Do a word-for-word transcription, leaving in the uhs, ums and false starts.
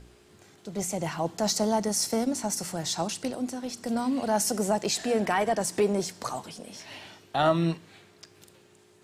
Du bist ja der Hauptdarsteller des Films. Hast du vorher Schauspielunterricht genommen oder hast du gesagt, ich spiele einen Geiger, das bin ich, brauche ich nicht? Ähm,